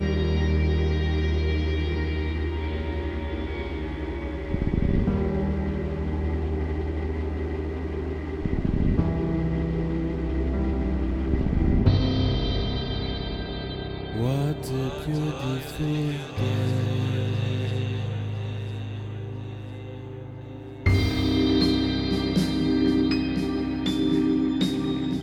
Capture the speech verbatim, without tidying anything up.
What a beautiful day.